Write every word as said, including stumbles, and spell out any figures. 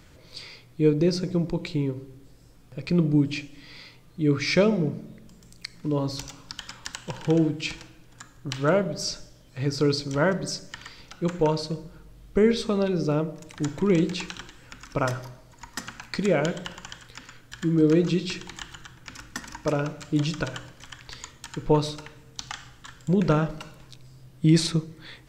e eu desço aqui um pouquinho, aqui no boot, e eu chamo o nosso root verbs, resource verbs, eu posso personalizar o create para criar e o meu edit para editar. Eu posso mudar isso